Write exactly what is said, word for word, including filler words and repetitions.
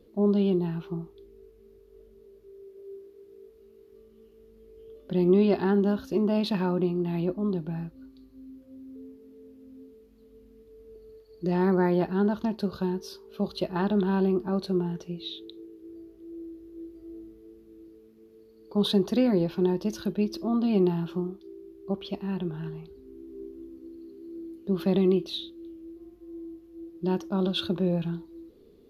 onder je navel. Breng nu je aandacht in deze houding naar je onderbuik. Daar waar je aandacht naartoe gaat, volgt je ademhaling automatisch. Concentreer je vanuit dit gebied onder je navel op je ademhaling. Doe verder niets. Laat alles gebeuren.